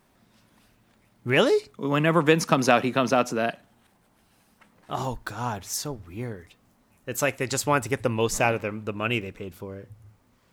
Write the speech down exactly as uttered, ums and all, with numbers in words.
Really? Whenever Vince comes out, he comes out to that. Oh, God. It's so weird. It's like they just wanted to get the most out of the, the money they paid for it.